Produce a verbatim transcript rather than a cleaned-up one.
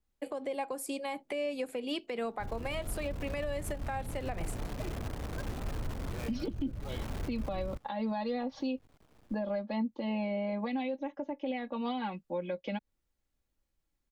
lejos de la cocina esté, yo feliz, pero para comer soy el primero de sentarse en la mesa. Sí, pues hay, hay varios así. De repente, bueno, hay otras cosas que le acomodan, por los que no